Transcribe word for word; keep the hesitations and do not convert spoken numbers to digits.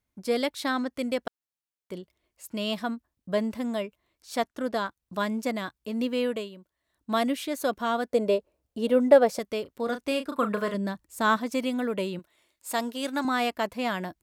ജലക്ഷാമത്തിന്റെ പശ്ചാത്തലത്തിൽ സ്നേഹം, ബന്ധങ്ങൾ, ശത്രുത, വഞ്ചന എന്നിവയുടെയും മനുഷ്യസ്വഭാവത്തിന്റെ ഇരുണ്ട വശത്തെ പുറത്തേക്ക് കൊണ്ടുവരുന്ന സാഹചര്യങ്ങളുടെയും സങ്കീർണ്ണമായ കഥയാണ്